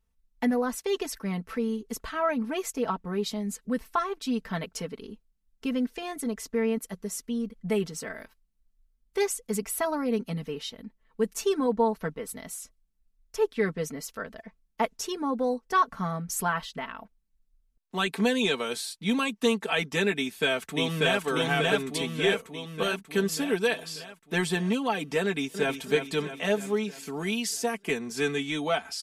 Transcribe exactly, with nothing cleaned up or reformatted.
And the Las Vegas Grand Prix is powering race day operations with five G connectivity, giving fans an experience at the speed they deserve. This is accelerating innovation with T-Mobile for Business. Take your business further at T Mobile dot com slash now. Like many of us, you might think identity theft will theft never will happen theft, to you. Theft, but theft, consider this. There's a new identity theft victim every three seconds in the U S